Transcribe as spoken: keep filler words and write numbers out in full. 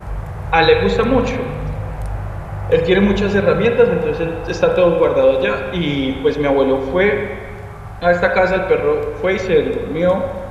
A él le gusta mucho. Él tiene muchas herramientas, entonces está todo guardado allá. Y pues mi abuelo fue a esta casa, el perro fue y se durmió.